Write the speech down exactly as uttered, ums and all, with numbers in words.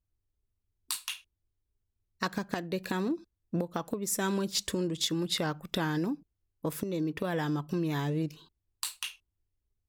akakadde kamu bw'okakubisaamu ekitundu kimu kyakutaano ofuna emitwalo amakumi abiri.